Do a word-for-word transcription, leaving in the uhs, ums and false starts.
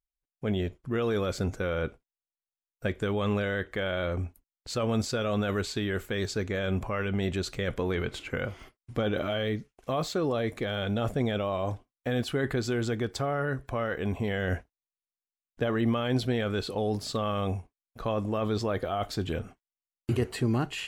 when you really listen to it. Like the one lyric, uh, someone said, I'll never see your face again. Part of me just can't believe it's true. But I also like uh, Nothing at All. And it's weird because there's a guitar part in here that reminds me of this old song called Love is Like Oxygen. You get too much?